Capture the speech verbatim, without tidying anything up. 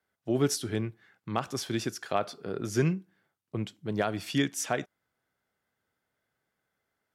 Wo willst du hin? Macht das für dich jetzt gerade äh, Sinn? Und wenn ja, wie viel Zeit